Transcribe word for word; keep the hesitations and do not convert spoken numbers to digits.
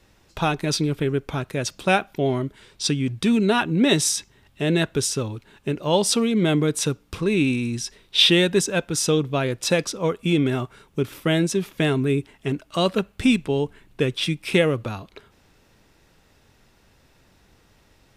podcast on your favorite podcast platform so you do not miss an episode. And also remember to please share this episode via text or email with friends and family and other people that you care about.